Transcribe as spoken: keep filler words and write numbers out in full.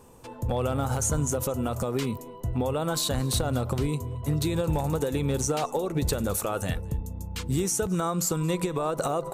मौलाना हसन जफर नकवी, मौलाना शहनशाह नकवी, इंजीनियर मोहम्मद अली मिर्ज़ा और भी चंद अफराद हैं। ये सब नाम सुनने के बाद आप